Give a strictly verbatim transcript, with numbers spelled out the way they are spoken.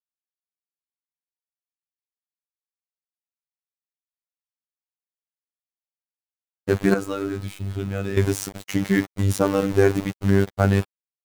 Ya biraz daha öyle düşünüyorum yani evde sık çünkü insanların derdi bitmiyor. Hani